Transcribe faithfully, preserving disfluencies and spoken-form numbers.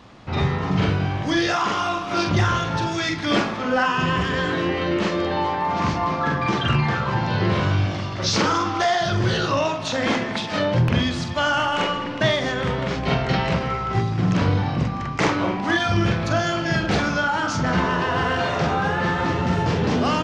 We all forgot we could fly. Someday we'll all change this far man. We'll return into the sky.